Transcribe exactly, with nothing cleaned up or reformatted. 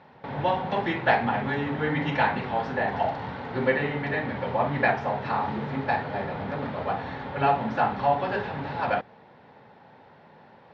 ว่าต้องฟีดแบ็กมาด้วยด้วยวิธีการที่เขาแสดงออกคือไม่ได้ไม่ได้เหมือนกับว่ามีแบบสอบถามหรือฟีดแบ็กอะไรแต่มันก็เหมือนกับว่าเวลาผมสั่งเขาก็จะทำท่าแบบ